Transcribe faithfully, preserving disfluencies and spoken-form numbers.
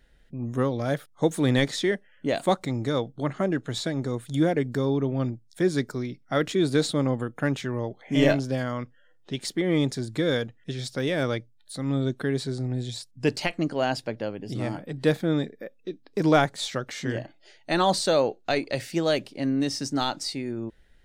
in real life, hopefully next year, yeah, fucking go. one hundred percent go. If you had to go to one physically, I would choose this one over Crunchyroll, hands yeah. down. The experience is good. It's just that, yeah, like, some of the criticism is just... The technical aspect of it is yeah, not... Yeah, it definitely... It, it lacks structure. Yeah. And also, I, I feel like, and this is not to